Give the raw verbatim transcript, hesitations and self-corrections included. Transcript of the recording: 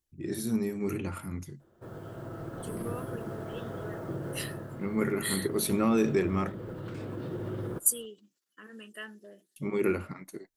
Y ese sonido es muy relajante, Yo me bajo y me río, realmente. es muy relajante. O si no, de- del mar, Sí, a mí me encanta. es muy relajante.